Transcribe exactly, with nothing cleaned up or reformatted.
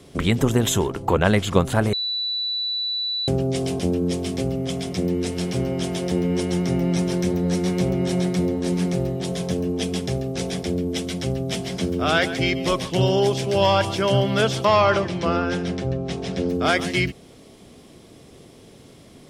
Vientos del Sur con Alex González. I keep a close watch on this heart of mine. I keep